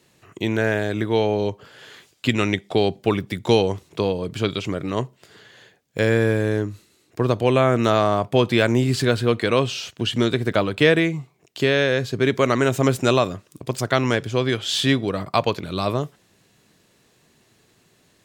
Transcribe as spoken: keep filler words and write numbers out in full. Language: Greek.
Είναι λίγο κοινωνικό-πολιτικό το επεισόδιο το σημερινό. Ε, πρώτα απ' όλα να πω ότι ανοίγει σιγά σιγά ο καιρός, που σημαίνει ότι έχετε καλοκαίρι και σε περίπου ένα μήνα θα είμαι στην Ελλάδα. Οπότε θα κάνουμε επεισόδιο σίγουρα από την Ελλάδα.